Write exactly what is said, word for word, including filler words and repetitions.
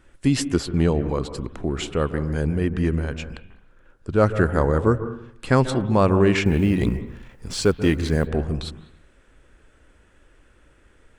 feast this meal was to the poor starving men may be imagined. The doctor, however, counseled moderation in eating and set the example himself.